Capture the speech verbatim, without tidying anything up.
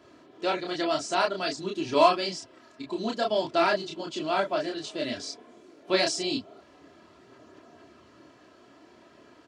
teoricamente avançado, mas muito jovens e com muita vontade de continuar fazendo a diferença. Foi assim